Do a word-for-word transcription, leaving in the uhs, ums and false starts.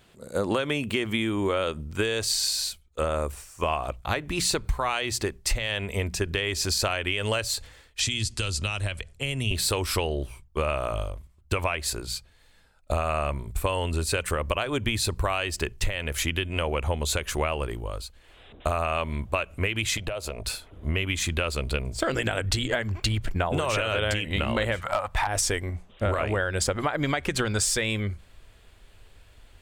Uh, let me give you uh, this uh, thought. I'd be surprised at ten in today's society, unless she does not have any social uh, devices, um, phones, et cetera. But I would be surprised at ten if she didn't know what homosexuality was. Um, but maybe she doesn't. Maybe she doesn't. And certainly not a deep, I'm deep knowledge no, of it. Deep I, knowledge. You may have a passing uh, right. awareness of it. I mean, my kids are in the same